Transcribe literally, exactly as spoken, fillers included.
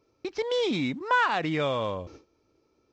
It's me, Mario!